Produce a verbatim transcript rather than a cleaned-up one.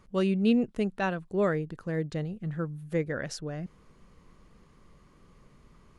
Well, you needn't think that of Glory, declared Jenny in her vigorous way.